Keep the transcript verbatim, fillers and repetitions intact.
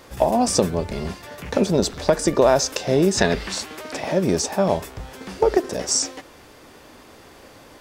awesome looking. It comes in this plexiglass case and it's heavy as hell. Look at this.